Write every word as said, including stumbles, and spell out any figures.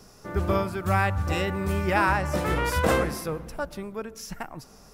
The buzzard right dead in the eyes, and your story's so touching, but it sounds